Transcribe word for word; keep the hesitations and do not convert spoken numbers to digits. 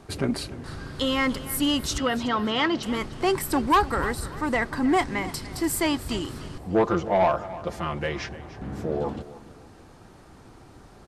And C H two M Hail Management thanks the workers for their commitment to safety. Workers are the foundation for